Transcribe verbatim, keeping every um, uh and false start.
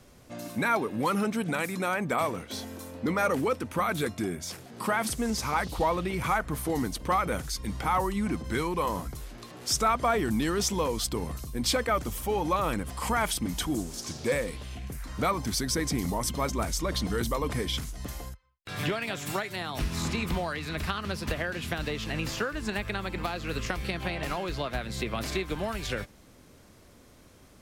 Now at one hundred ninety-nine dollars. No matter what the project is, Craftsman's high-quality, high-performance products empower you to build on. Stop by your nearest Lowe's store and check out the full line of Craftsman tools today. Valid through six eighteen while supplies last. Selection varies by location. Joining us right now, Steve Moore. He's an economist at the Heritage Foundation, and he served as an economic advisor to the Trump campaign, and always love having Steve on. Steve, good morning, sir.